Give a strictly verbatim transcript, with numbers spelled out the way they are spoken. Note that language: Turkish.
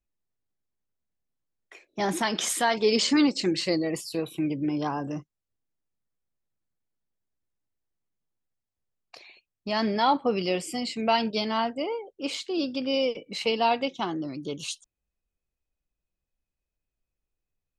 Yani sen kişisel gelişimin için bir şeyler istiyorsun gibime geldi. Yani ne yapabilirsin? Şimdi ben genelde işle ilgili şeylerde kendimi geliştirdim.